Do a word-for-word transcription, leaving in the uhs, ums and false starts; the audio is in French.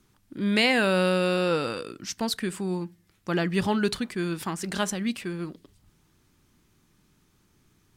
Mais euh, je pense qu'il faut voilà, lui rendre le truc... Enfin, euh, c'est grâce à lui que...